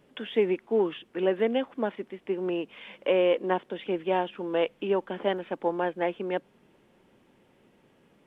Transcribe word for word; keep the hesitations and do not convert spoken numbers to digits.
τους ειδικούς. Δηλαδή δεν έχουμε αυτή τη στιγμή ε, να αυτοσχεδιάσουμε ή ο καθένας από εμάς να έχει μια